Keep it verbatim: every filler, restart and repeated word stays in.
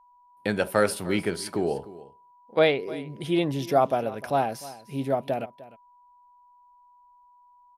in the first week of school. Wait, he didn't just drop out of the class. He dropped out of...